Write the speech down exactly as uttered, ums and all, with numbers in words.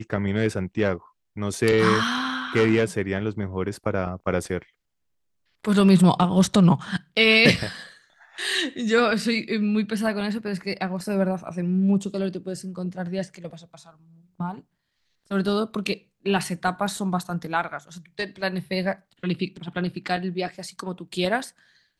el Camino de Santiago. No sé qué días Ah, serían los mejores para, para hacerlo. pues lo mismo, agosto no. Eh, yo soy eh, muy pesada con eso, pero es que agosto de verdad hace mucho calor y te puedes encontrar días que lo vas a pasar muy mal. Sobre todo porque las etapas son bastante largas. O sea, tú te planifica- planifi- vas a planificar el viaje así como tú quieras,